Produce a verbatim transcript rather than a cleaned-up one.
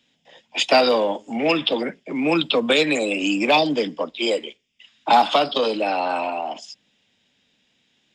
è stato molto, molto bene e grande il portiere, ha fatto della